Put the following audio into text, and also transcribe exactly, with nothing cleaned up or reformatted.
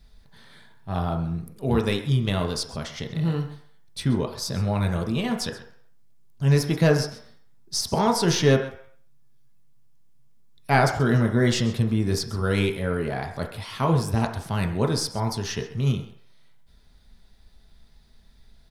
Um, or they email this question in mm-hmm. to us and want to know the answer. And it's because sponsorship, as per immigration, can be this gray area. Like, how is that defined? What does sponsorship mean?